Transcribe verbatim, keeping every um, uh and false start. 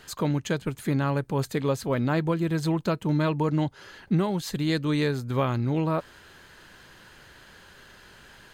s kom u četvrtfinale postigla svoj najbolji rezultat u Melbourneu, no u srijedu je s dva nula